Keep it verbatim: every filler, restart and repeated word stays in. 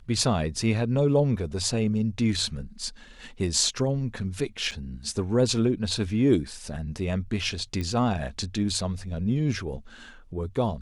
Besides, he had no longer the same inducements. His strong convictions, the resoluteness of youth, and the ambitious desire to do something unusual were gone.